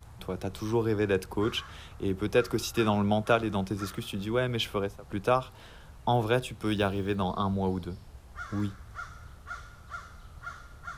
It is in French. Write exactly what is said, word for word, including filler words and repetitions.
Toi, tu as toujours rêvé d'être coach et peut-être que si tu es dans le mental et dans tes excuses, tu dis « ouais, mais je ferai ça plus tard », en vrai, tu peux y arriver dans un mois ou deux. Oui.